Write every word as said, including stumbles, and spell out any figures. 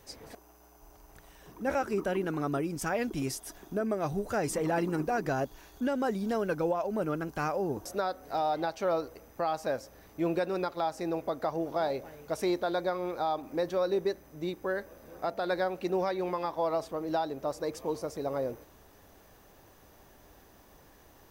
Nakakita rin ng mga marine scientists ng mga hukay sa ilalim ng dagat na malinaw na gawa umano ng tao. It's not a natural process, yung ganun na klase ng pagkahukay. Kasi talagang uh, medyo a little bit deeper at talagang kinuha yung mga corals from ilalim tapos na-expose na sila ngayon.